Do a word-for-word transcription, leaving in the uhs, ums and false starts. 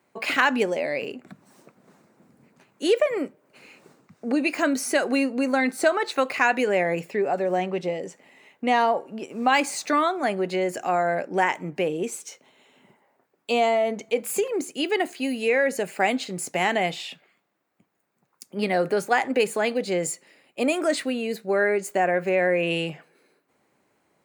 vocabulary. Even we become so, we, we learn so much vocabulary through other languages. Now, my strong languages are Latin-based, and it seems even a few years of French and Spanish, you know, those Latin-based languages, in English we use words that are very